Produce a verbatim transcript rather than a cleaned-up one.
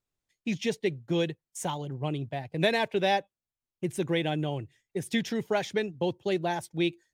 He's just a good, solid running back. And then after that, it's the great unknown. It's two true freshmen, both played last week.